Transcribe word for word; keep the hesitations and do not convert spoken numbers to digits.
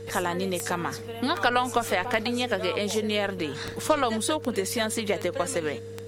kalani ne kama nga kalon ko fe akadinye kage engineer de folo muso kunte science jate ko sebe